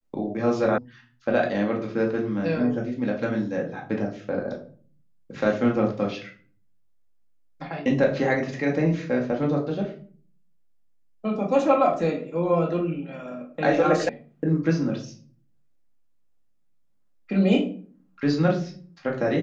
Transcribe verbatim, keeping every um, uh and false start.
وبيهزر على. فلا يعني برضه ده فيلم ايوه فيلم ايوه، خفيف من الافلام اللي اللي حبيتها في في ألفين وتلتاشر. ده حقيقي. انت في حاجه تفتكرها تاني في, في ألفين وتلتاشر؟ تلتاشر لا بتهيألي هو دول آه، عايز بتهيألي اقول لك، بس لا، يعني. فيلم بريزنرز. فيلم ايه؟ بريزنرز اتفرجت عليه.